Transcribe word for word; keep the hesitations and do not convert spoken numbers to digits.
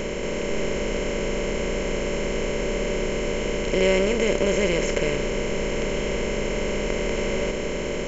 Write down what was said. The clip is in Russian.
леонида назарецкая